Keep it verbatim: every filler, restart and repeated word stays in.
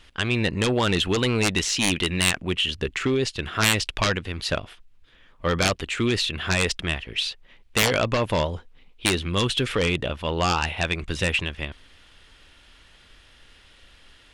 I mean that no one is willingly deceived in that which is the truest and highest part of himself, or about the truest and highest matters. There, above all, he is most afraid of a lie having possession of him.